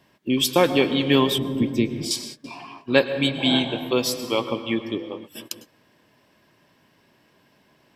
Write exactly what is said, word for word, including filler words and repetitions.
You start your emails with greetings. Let me be the first to welcome you to Earth.